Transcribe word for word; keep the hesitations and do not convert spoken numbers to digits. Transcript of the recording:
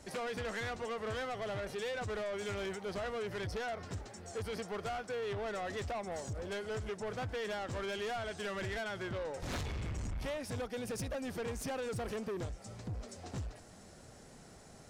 Eso a veces nos genera un poco de problema con la brasilera, pero lo, lo sabemos diferenciar. Eso es importante y bueno, aquí estamos. Lo, lo, lo importante es la cordialidad latinoamericana ante todo. ¿Qué es lo que necesitan diferenciar de los argentinos?